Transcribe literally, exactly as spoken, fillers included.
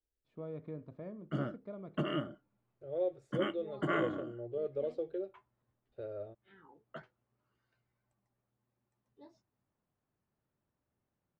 شويه كده، انت فاهم، انت نفس الكلام اكيد. اه بس برضه انا قلت له عشان موضوع الدراسه وكده ف